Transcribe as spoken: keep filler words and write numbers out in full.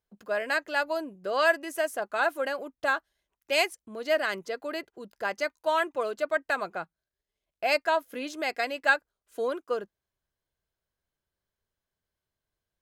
उपकरणाक लागून दर दिसा सकाळफुडें उठ्ठा तेंच म्हजे रांदचेकूडींत उदकाचे कोंड पळोवचे पडटा म्हाका. एका फ्रिज मॅकॅनिकाक फोन कर